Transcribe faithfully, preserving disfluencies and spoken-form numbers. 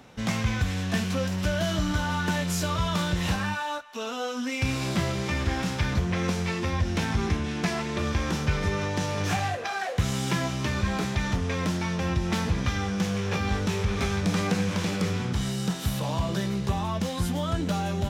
and put the lights on happily. Hey, hey. Falling baubles one by one.